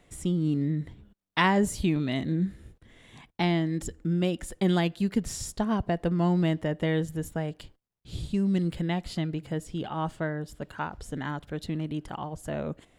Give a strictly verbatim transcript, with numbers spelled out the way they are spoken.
seen as human and makes, and like you could stop at the moment that there's this like human connection because he offers the cops an opportunity to also